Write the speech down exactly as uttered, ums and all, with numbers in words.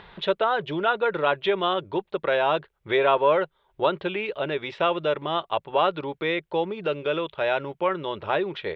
છતાં જૂનાગઢ રાજ્યમાં ગુપ્તપ્રયાગ, વેરાવળ, વંથલી અને વિસાવદરમાં અપવાદ રૂપે કોમી દંગલો થયાનું પણ નોંધાયું છે.